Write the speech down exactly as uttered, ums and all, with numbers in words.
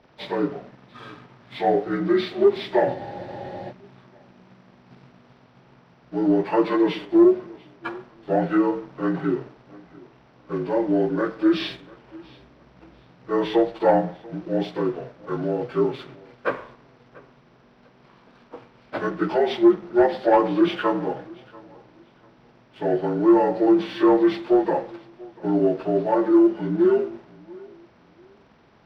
stable. So in this good stuff, we will tighten the screw from here and here. And that will make this airsoft gun more stable and more accuracy. And because we not find this camera, so when we are going to sell this product, we will provide you a new